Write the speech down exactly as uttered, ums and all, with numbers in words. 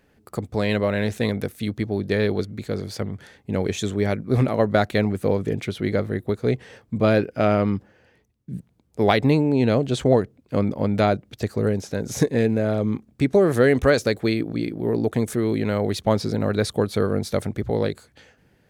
complain about anything, and the few people who did, it was because of some, you know, issues we had on our back end with all of the interest we got very quickly. But um, Lightning, you know, just worked on, on that particular instance. And um, people were very impressed. Like we, we, we were looking through, you know, responses in our Discord server and stuff, and people were like,